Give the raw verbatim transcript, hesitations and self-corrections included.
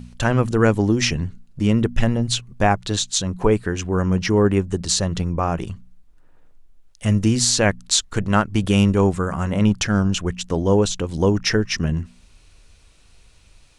Time of the Revolution, the Independents, Baptists, and Quakers were a majority of the dissenting body, and these sects could not be gained over on any terms which the lowest of low churchmen